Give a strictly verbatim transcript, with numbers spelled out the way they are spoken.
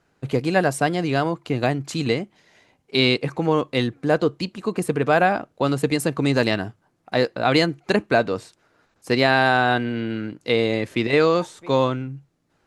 Es que aquí la lasaña, digamos que acá en Chile, eh, es como el plato típico que se prepara cuando se piensa en comida italiana. Hay- habrían tres platos. Serían eh, fideos con...